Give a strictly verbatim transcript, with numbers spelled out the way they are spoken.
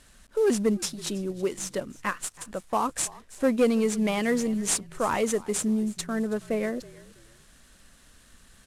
"Who has been teaching you wisdom?" asked the fox, forgetting his manners in his surprise at this new turn of affairs.